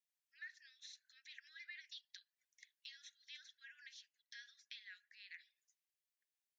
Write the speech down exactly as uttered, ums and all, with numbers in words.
Magnus confirmó el veredicto, y los judíos fueron ejecutados en la hoguera.